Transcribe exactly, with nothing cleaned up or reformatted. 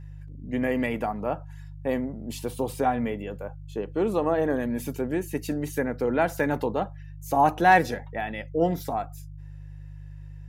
Güney Meydan'da hem işte sosyal medyada şey yapıyoruz ama en önemlisi tabii seçilmiş senatörler senatoda saatlerce, yani on saat